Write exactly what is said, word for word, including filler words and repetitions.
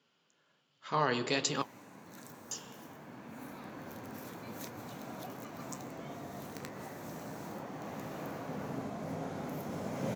How are you getting on?